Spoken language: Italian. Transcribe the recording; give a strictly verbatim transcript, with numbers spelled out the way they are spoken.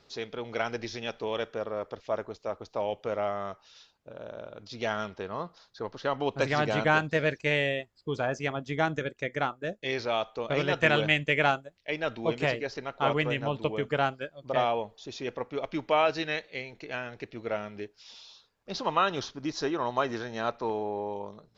sempre un grande disegnatore per, per fare questa, questa opera eh, gigante, no? Si chiama, si chiama Ma si Bottega chiama Gigante. gigante perché, scusa, eh, si chiama gigante perché è grande? Esatto, è Proprio in A due. letteralmente grande? È in A due, invece che Ok. essere in Ah, A quattro è quindi in molto più A due. grande. Ok. Bravo, sì, sì, è proprio, ha più pagine e anche, anche più grandi. Insomma, Magnus dice: Io non ho mai disegnato